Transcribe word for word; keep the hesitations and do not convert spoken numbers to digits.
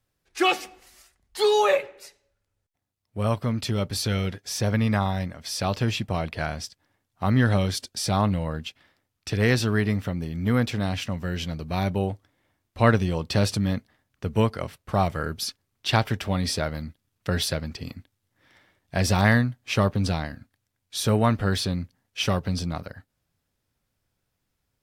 Just do it! Welcome to episode seventy-nine of Saltoshi Podcast. I'm your host, Sal Norge. Today is a reading from the New International Version of the Bible, part of the Old Testament, the book of Proverbs, chapter twenty-seven, verse seventeen. As iron sharpens iron, so one person sharpens another.